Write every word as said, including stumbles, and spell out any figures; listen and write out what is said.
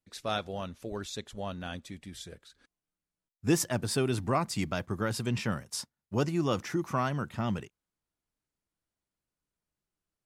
six five one, four six one, nine two two six. This episode is brought to you by Progressive Insurance. Whether you love true crime or comedy,